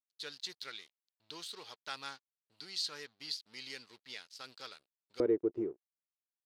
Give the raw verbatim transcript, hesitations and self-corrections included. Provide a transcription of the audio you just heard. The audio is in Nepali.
चलचित्रले दोस्रो हप्तामा दुई सय बीस मिलियन रुपियाँ सङ्कलन गरेको थियो।